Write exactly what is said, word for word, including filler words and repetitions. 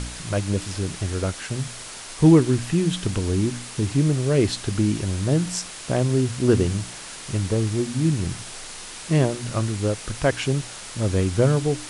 magnificent introduction, who would refuse to believe the human race to be an immense family living in brotherly union, and under the protection of a venerable